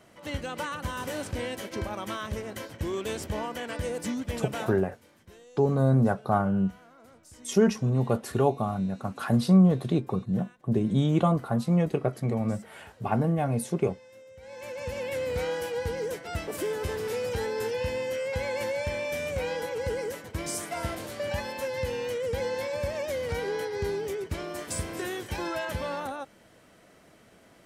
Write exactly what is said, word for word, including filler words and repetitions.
초콜릿 또는 약간 술 종류가 들어간 약간 간식류들이 있거든요. 근데 이런 간식류들 같은 경우는 많은 양의 술이 없고